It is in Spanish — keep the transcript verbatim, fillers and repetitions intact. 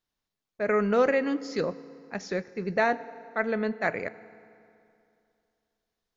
pero no renunció a su actividad parlamentaria.